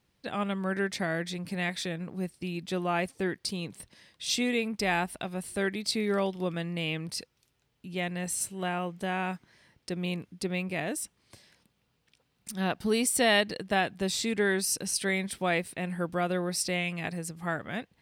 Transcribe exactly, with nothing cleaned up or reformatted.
on a murder charge in connection with the July thirteenth shooting death of a thirty-two-year-old woman named Yenislalda Dominguez. Uh, police said that the shooter's estranged wife and her brother were staying at his apartment.